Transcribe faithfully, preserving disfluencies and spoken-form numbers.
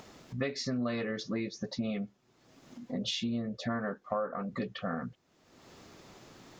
Vixen later leaves the team, and she and Turner part on good terms.